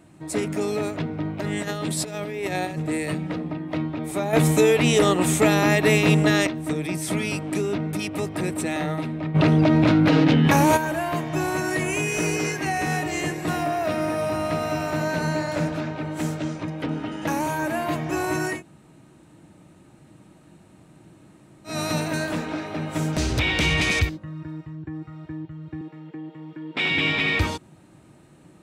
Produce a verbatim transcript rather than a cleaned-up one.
Take a look, and now I'm sorry I did. five thirty on a Friday night, thirty-three good people cut down. I don't believe anymore. I don't believe.